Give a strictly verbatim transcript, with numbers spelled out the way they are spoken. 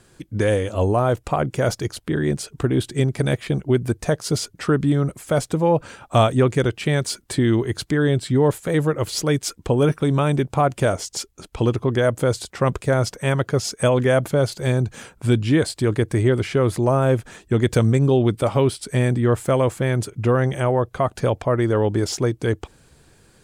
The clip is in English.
Day, a live podcast experience produced in connection with the Texas Tribune Festival. Uh, you'll get a chance to experience your favorite of Slate's politically minded podcasts, Political Gabfest, Trumpcast, Amicus, L Gabfest, and The Gist. You'll get to hear the shows live. You'll get to mingle with the hosts and your fellow fans during our cocktail party. There will be a Slate Day